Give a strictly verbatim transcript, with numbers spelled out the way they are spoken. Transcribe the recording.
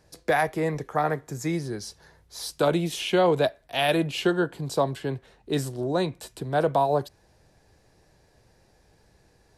back into chronic diseases. Studies show that added sugar consumption is linked to metabolic